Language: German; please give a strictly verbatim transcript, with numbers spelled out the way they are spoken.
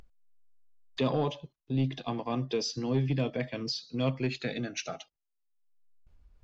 Der Ort liegt am Rand des Neuwieder Beckens nördlich der Innenstadt.